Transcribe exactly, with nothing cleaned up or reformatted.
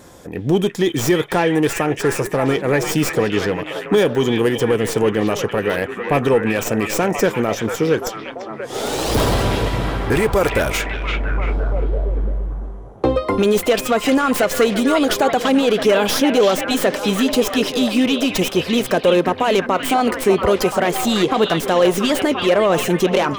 Будут ли зеркальными санкции со стороны российского режима? Мы будем говорить об этом сегодня в нашей программе. Подробнее о самих санкциях в нашем сюжете. Репортаж. Министерство финансов Соединенных Штатов Америки расширило список физических и юридических лиц, которые попали под санкции против России. Об этом стало известно первого сентября.